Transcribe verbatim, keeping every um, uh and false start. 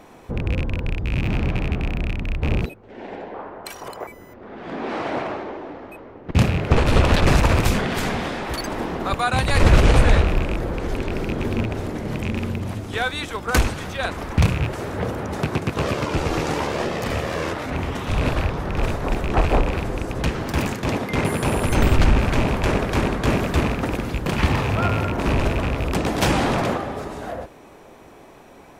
Оборонять цель! Я вижу вражеский джет!